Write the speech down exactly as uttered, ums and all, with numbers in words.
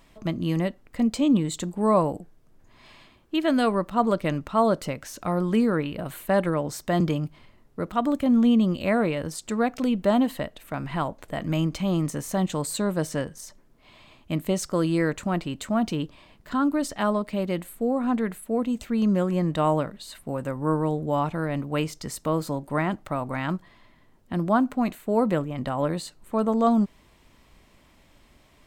unit continues to grow. Even though Republican politics are leery of federal spending, Republican-leaning areas directly benefit from help that maintains essential services. In fiscal year twenty twenty, Congress allocated four hundred forty-three million dollars for the Rural Water and Waste Disposal Grant Program and one point four billion dollars for the loan.